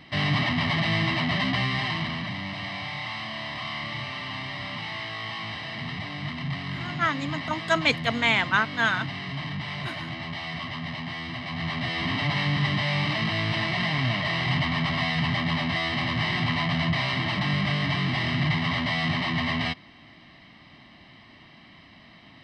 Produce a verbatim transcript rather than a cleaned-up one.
ห้าล้านนี่มันต้องกระเม็ดกระแหม่มากนะ